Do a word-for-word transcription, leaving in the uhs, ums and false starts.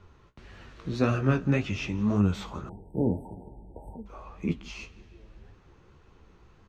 زحمت نکشین مونس خانم. خدا هیچ